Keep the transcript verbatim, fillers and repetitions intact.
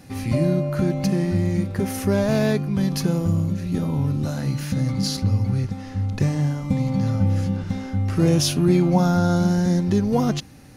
If you could take a fragment of your life and slow it down enough, press rewind and watch